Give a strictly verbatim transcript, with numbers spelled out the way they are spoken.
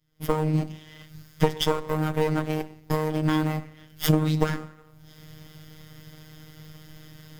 Voi, perciò una crema che rimane fluida.